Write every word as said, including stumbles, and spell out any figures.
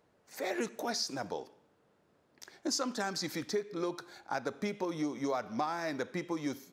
Very questionable. And sometimes if you take a look at the people you, you admire and the people you